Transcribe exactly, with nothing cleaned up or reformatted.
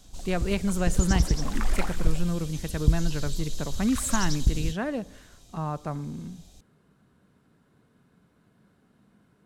я, я их называю сознательными, те, которые уже на уровне хотя бы менеджеров, директоров, они сами переезжали а, там